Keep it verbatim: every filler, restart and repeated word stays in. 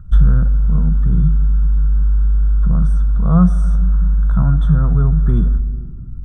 Counter will be plus plus. Counter will be